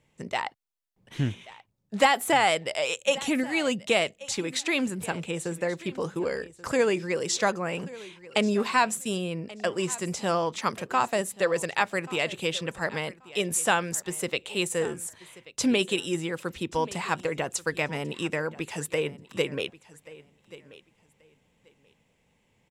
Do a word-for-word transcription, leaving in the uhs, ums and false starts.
in debt. Hmm. That said, it can really get to extremes in some cases. There are people who are clearly really struggling. And you have seen, at least until Trump took office, there was an effort at the education department in some specific cases to make it easier for people to have their debts forgiven, either because they'd, they'd made